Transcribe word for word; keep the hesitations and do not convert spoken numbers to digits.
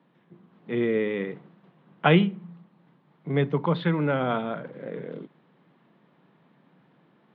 Eh, ahí me tocó hacer una... Eh,